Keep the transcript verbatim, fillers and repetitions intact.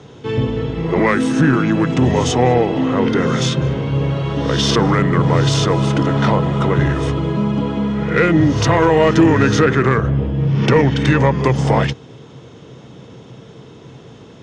Though I fear you would doom us all, Aldaris, I surrender myself to the Conclave. End Taro Adun, Executor! Don't give up the fight!